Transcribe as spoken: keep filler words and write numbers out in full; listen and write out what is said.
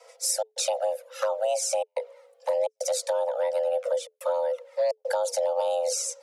switching with how we see it, and this is the story that we're going to be pushing forward. Ghost in the Waves.